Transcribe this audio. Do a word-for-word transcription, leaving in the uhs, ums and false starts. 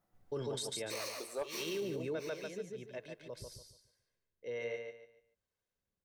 اولموست يعني بالظبط. ايه ويوم ما بينزل بيبقى بي بلس.